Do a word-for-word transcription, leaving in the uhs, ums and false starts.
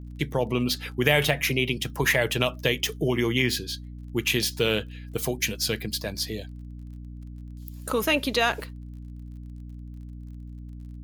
problems without actually needing to push out an update to all your users, which is the, the fortunate circumstance here. Cool. Thank you, Jack.